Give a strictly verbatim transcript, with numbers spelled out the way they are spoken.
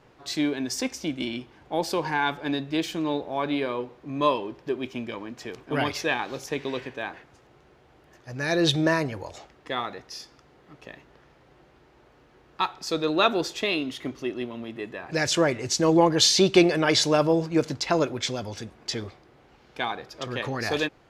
two and the sixty D also have an additional audio mode that we can go into. And right. what's that? Let's take a look at that. And that is manual. Got it. Okay. Ah, so the levels changed completely when we did that. That's right. It's no longer seeking a nice level. You have to tell it which level to, to, Got it. to okay. record at. So then